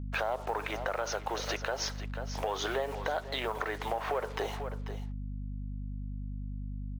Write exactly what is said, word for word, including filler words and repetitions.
por guitarras acústicas, voz lenta y un ritmo fuerte.